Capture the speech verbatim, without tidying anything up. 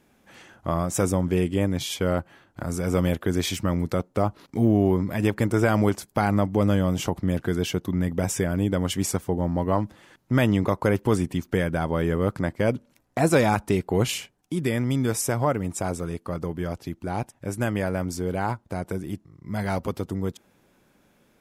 a szezon végén, és ez, ez a mérkőzés is megmutatta. Ú, egyébként az elmúlt pár napból nagyon sok mérkőzésről tudnék beszélni, de most visszafogom magam. Menjünk akkor egy pozitív példával jövök neked. Ez a játékos idén mindössze harminc százalékkal dobja a triplát, ez nem jellemző rá, tehát ez itt megállapodhatunk, hogy